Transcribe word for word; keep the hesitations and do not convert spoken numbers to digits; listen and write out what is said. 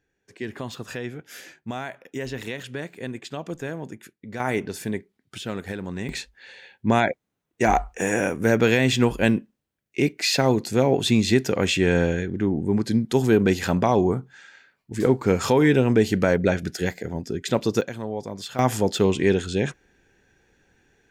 een keer de kans gaat geven. Maar jij zegt rechtsback en ik snap het, hè, want ik, Guy, dat vind ik persoonlijk helemaal niks. Maar ja, uh, we hebben Range nog en ik zou het wel zien zitten als je, ik bedoel, we moeten nu toch weer een beetje gaan bouwen. Of je ook uh, Gooien er een beetje bij blijft betrekken. Want ik snap dat er echt nog wat aan te schaven valt, zoals eerder gezegd.